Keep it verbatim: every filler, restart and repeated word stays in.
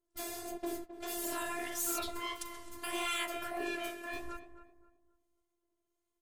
First, I have cream.